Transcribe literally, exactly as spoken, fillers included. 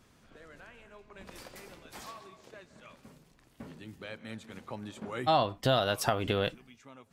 You think Batman's gonna come this way? Oh, duh, that's how we do it.